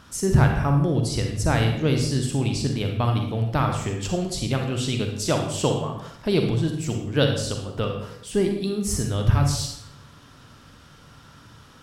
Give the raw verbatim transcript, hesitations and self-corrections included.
斯坦他目前在瑞士苏黎世联邦理工大学充其量就是一个教授嘛，他也不是主任什么的，所以因此呢，他